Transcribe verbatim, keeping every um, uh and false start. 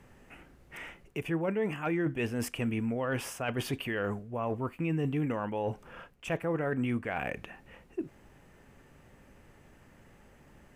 If you're wondering how your business can be more cyber secure while working in the new normal, check out our new guide.